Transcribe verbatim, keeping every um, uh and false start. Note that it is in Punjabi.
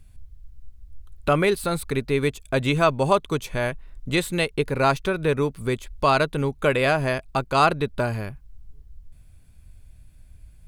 ਤਮਿਲ ਸੰਸਕ੍ਰਿਤੀ ਵਿੱਚ ਅਜਿਹਾ ਬਹੁਤ ਕੁਝ ਹੈ ਜਿਸ ਨੇ ਇੱਕ ਰਾਸ਼ਟਰ ਦੇ ਰੂਪ ਵਿੱਚ ਭਾਰਤ ਨੂੰ ਘੜ੍ਹਿਆ ਹੈ, ਆਕਾਰ ਦਿੱਤਾ ਹੈ।